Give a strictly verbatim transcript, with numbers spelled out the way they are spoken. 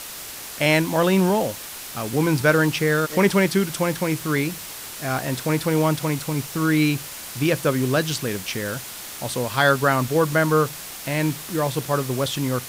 And Marlene Roll, uh, Women's Veteran Chair, twenty twenty-two to twenty twenty-three, uh, and twenty twenty-one twenty twenty-three V F W Legislative Chair, also a Higher Ground board member, and you're also part of the Western New York